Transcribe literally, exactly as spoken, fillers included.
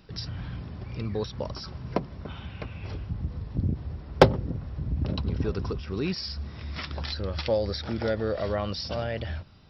It's in both spots. You feel the clips release, so I follow the screwdriver around the side.